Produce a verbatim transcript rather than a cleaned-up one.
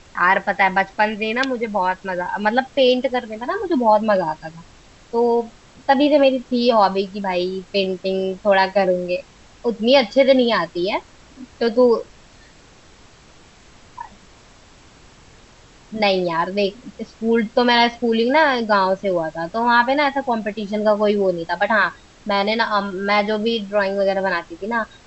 यार पता है बचपन से ही ना मुझे बहुत मजा, मतलब पेंट करने में ना मुझे बहुत मजा आता था। तो तभी से मेरी थी हॉबी कि भाई पेंटिंग थोड़ा करूंगे। उतनी अच्छे से नहीं आती है। तो तू, नहीं यार देख, स्कूल तो मेरा स्कूलिंग ना गांव से हुआ था, तो वहां पे ना ऐसा कंपटीशन का कोई वो नहीं था। बट हाँ, मैंने ना अम, मैं जो भी ड्राइंग वगैरह बनाती थी ना,